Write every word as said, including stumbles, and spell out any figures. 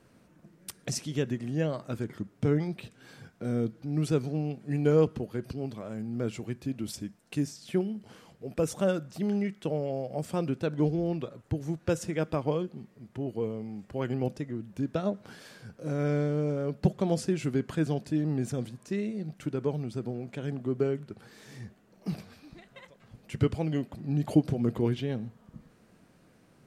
Est-ce qu'il y a des liens avec le punk ? euh, Nous avons une heure pour répondre à une majorité de ces questions. On passera dix minutes en, en fin de table ronde pour vous passer la parole, pour, euh, pour alimenter le débat. Euh, pour commencer, je vais présenter mes invités. Tout d'abord, nous avons Karine Goebeld. Tu peux prendre le micro pour me corriger, hein.